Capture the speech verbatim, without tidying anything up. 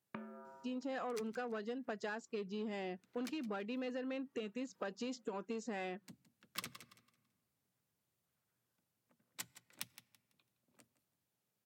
Inch है और उनका वजन पचास केजी है। उनकी बॉडी मेजरमेंट तैंतीस, पच्चीस, चौंतीस है।